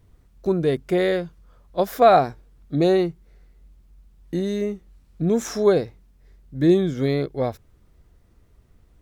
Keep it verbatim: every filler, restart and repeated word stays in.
Kundɛkɛ ɔfah mɛɛ inufuɛ bɛ inzowe wa